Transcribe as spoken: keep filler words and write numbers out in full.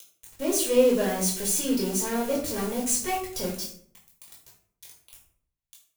Miss Raeburn's proceedings are a little unexpected.